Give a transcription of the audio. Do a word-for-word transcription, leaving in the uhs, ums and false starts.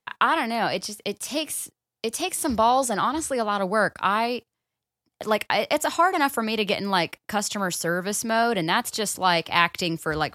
I don't know. It just, it takes, it takes some balls and honestly a lot of work. I like, I, it's hard enough for me to get in like customer service mode. And that's just like acting for like